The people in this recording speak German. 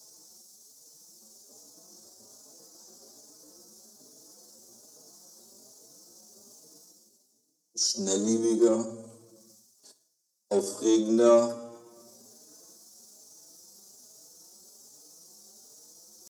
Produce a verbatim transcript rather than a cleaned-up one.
schnelllebiger, aufregender,